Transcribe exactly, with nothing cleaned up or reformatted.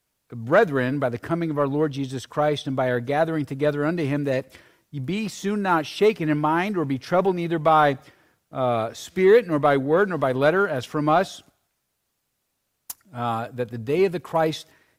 Brethren, by the coming of our Lord Jesus Christ and by our gathering together unto him, that ye be soon not shaken in mind, or be troubled neither by uh, spirit, nor by word, nor by letter, as from us, uh, that the day of the Christ